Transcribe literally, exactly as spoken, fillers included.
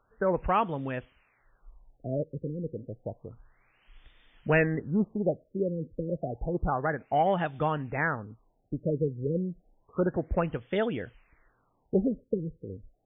still a problem with uh, economic infrastructure. When you see that C N N, Spotify, PayPal, Reddit all have gone down because of one critical point of failure, this is faster